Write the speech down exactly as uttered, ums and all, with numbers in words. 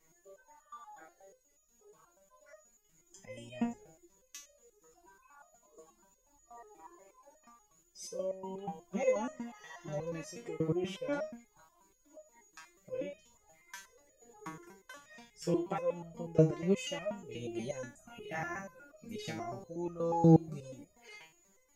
Ayan. So, ngayon, mag-siguro siya. Okay. So, parang kung dadaliw siya, may ganyan. Ayan. Hindi siya makukulong.